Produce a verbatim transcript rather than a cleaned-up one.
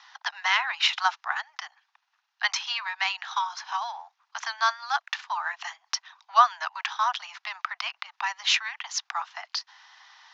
that Mary should love Brandon, and he remain heart-whole with an unlooked-for event, one that would hardly have been predicted by the shrewdest prophet.